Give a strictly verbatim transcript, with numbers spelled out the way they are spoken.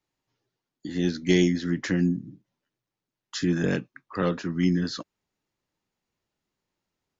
His gaze returned to that crouched Venus